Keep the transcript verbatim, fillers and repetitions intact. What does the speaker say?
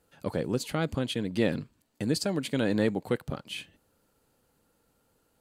Okay, let's try punch in again. And this time we're just going to enable quick punch.